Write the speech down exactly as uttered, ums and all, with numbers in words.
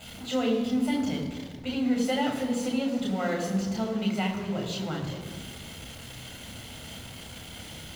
Joy consented, bidding her set out for the city of the dwarves and to tell them exactly what she wanted.